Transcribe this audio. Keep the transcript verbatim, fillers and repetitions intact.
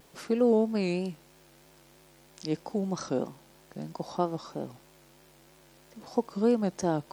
אפילו מיקום אחר, כן? כוכב אחר. אתם חוקרים את